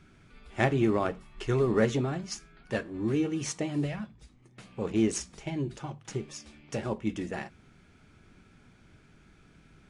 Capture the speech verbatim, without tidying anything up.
How do you write killer resumes that really stand out? Well, here's ten top tips to help you do that.